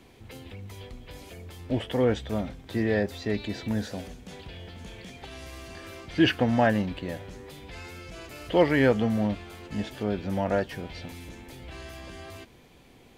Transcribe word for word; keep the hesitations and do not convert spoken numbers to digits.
устройство теряет всякий смысл. Слишком маленькие. Тоже, я думаю, не стоит заморачиваться.